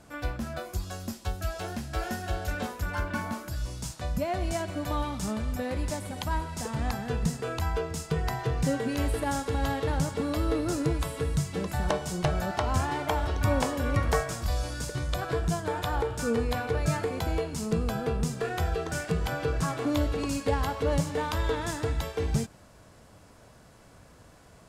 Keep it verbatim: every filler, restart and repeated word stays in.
Dewi, aku mohon beri kesempatan untuk bisa menebus dosaku kepadamu. Katakanlah aku yang menyakitimu, aku tidak pernah.